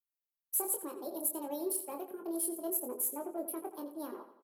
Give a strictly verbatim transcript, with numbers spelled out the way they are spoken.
Subsequently, it has been arranged for other combinations of instruments, notably trumpet and piano.